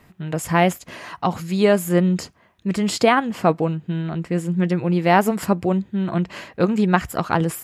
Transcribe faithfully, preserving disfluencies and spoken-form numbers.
Das heißt, auch wir sind mit den Sternen verbunden und wir sind mit dem Universum verbunden und irgendwie macht's auch alles